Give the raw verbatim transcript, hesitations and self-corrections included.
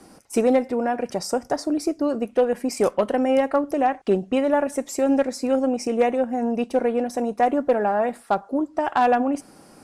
Si bien el tribunal rechazó esta solicitud, dictó de oficio otra medida cautelar que impide la recepción de residuos domiciliarios en dicho relleno sanitario, pero a la vez faculta a la municipalidad